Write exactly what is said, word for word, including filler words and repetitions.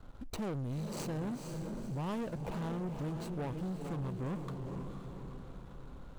Tell me, sir, why a cow drinks water from a brook?